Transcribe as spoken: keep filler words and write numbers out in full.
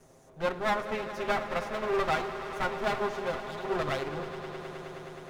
ഗർഭാവസ്ഥയിൽ ചില പ്രശ്നങ്ങളുള്ളതായി സന്ധ്യാഘോഷിന് ഇഷ്ടമുള്ളതായിരുന്നു.